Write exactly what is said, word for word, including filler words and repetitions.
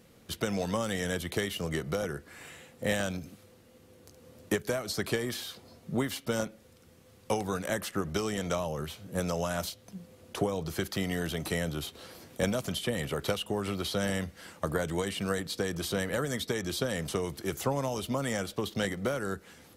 spend more money and education will get better. And if that was the case, we've spent over an extra billion dollars in the last twelve to fifteen years in Kansas, and nothing's changed. Our test scores are the same, our graduation rate stayed the same, everything stayed the same. So if, if throwing all this money at it is supposed to make it better,